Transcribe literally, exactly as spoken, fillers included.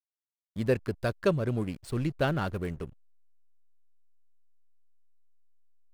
இதற்குத் தக்க மறுமொழி சொல்லித்தான் ஆக வேண்டும்.